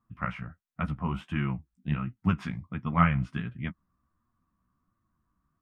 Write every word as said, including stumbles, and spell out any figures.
pressure as opposed to, you know, blitzing like the Lions did. You know?